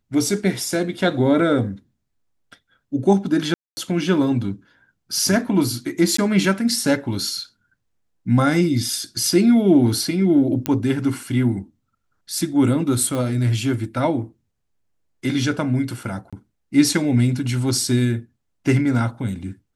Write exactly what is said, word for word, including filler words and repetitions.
você percebe que agora o corpo dele já está se congelando. Séculos, esse homem já tem séculos, mas sem o, sem o, o poder do frio segurando a sua energia vital, ele já está muito fraco. Esse é o momento de você terminar com ele.